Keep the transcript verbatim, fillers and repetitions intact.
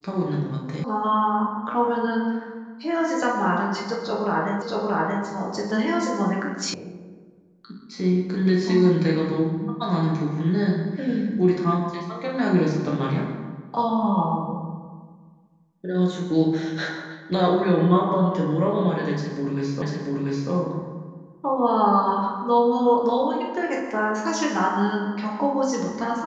하고 있는 것 같아. 아 그러면은 헤어지자는 말은 직접적으로 안 했 적으로 안 했지만 어쨌든 헤어진 거네. 그치? 그치. 근데 지금 어. 내가 너무 화가 나는 부분은 음. 우리 다음 주에 상견례 하기로 했었단 말이야? 어. 그래가지고 나 우리 엄마 아빠한테 뭐라고 말해야 될지 모르겠어. 모르겠어. 와 너무, 너무 힘들겠다. 사실 나는 겪어보지 못한